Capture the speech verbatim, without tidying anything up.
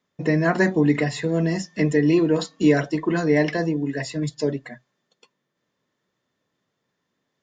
Centenar de publicaciones entre libros y artículos de alta divulgación histórica.